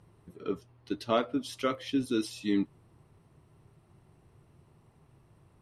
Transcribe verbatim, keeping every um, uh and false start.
of the type of structures assumed